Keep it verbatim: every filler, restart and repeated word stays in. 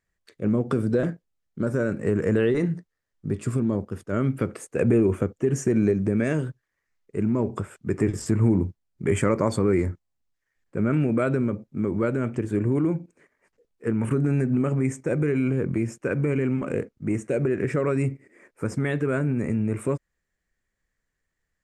الموقف ده مثلا ال- العين بتشوف الموقف تمام، فبتستقبله، فبترسل للدماغ الموقف، بترسله له بإشارات عصبية. تمام. وبعد ما وبعد ما بترسله له، المفروض ان الدماغ بيستقبل ال... بيستقبل الم... بيستقبل الإشارة دي. فسمعت بقى ان ان الفص